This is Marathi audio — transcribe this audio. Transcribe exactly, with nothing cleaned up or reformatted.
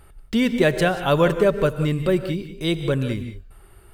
ती त्याच्या आवडत्या पत्नींपैकी एक बनली.